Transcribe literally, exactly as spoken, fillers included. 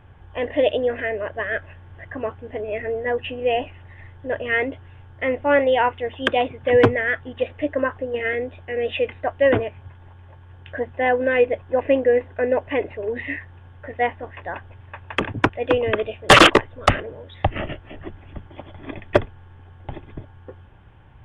and put it in your hand like that. Come up and put it in your hand, and they'll chew this, not your hand. And finally, after a few days of doing that, you just pick them up in your hand, and they should stop doing it, because they'll know that your fingers are not pencils, because they're softer. They do know the difference. They're quite smart animals.